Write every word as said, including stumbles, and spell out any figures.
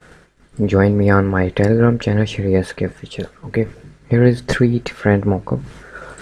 join me on my Telegram channel, Shreyas Cafe Feature. Okay, here is three different mockup.